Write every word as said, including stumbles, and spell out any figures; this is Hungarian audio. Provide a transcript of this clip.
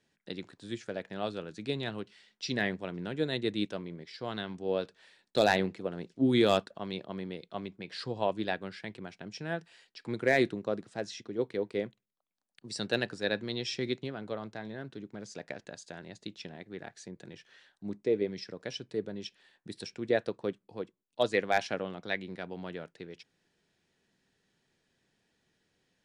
egyébként az ügyfeleknél azzal az igénnyel, hogy csináljunk valami nagyon egyedit, ami még soha nem volt, találjunk ki valami újat, ami, ami még, amit még soha a világon senki más nem csinált, csak amikor eljutunk addig a fázisig, hogy oké, okay, oké, okay, viszont ennek az eredményességét nyilván garantálni nem tudjuk, mert ezt le kell tesztelni, ezt így csinálják világszinten is. Amúgy tévéműsorok esetében is biztos tudjátok, hogy, hogy azért vásárolnak leginkább a magyar tévét.